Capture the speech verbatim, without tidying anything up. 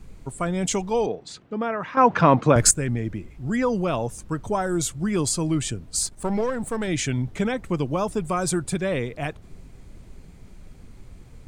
For financial goals, no matter how complex they may be. Real wealth requires real solutions. For more information, connect with a wealth advisor today at